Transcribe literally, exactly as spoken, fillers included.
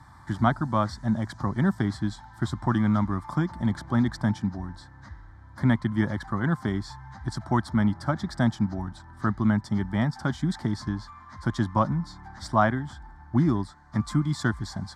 There's Microbus and X Pro interfaces for supporting a number of click and explain extension boards. Connected via X Pro interface, it supports many touch extension boards for implementing advanced touch use cases such as buttons, sliders, wheels, and two D surface sensors.